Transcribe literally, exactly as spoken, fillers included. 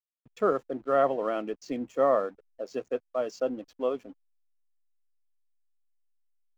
The turf and gravel around it seemed charred, as if hit by a sudden explosion.